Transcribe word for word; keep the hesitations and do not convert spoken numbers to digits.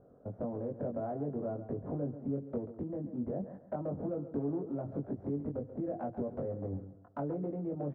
Então, letra trabalha durante fulan sierto tinan ida, tama fulan tolu langsung kesenti batira atau apa yang lain. Além de